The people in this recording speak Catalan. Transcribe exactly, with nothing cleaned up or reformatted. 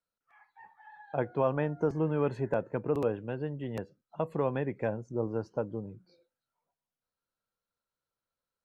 Actualment és la universitat que produeix més enginyers afroamericans dels Estats Units.